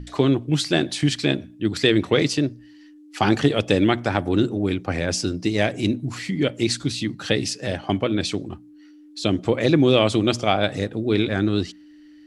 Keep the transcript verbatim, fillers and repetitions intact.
kun Rusland, Tyskland, Jugoslavien, Kroatien, Frankrig og Danmark, der har vundet O L på herresiden. Det er en uhyre eksklusiv kreds af håndboldnationer, som på alle måder også understreger, at O L er noget